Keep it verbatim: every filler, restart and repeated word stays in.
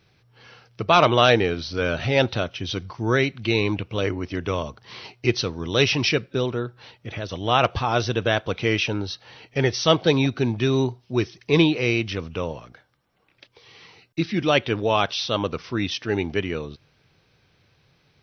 The bottom line is the Hand Touch is a great game to play with your dog. It's a relationship builder. It has a lot of positive applications, and it's something you can do with any age of dog. If you'd like to watch some of the free streaming videos,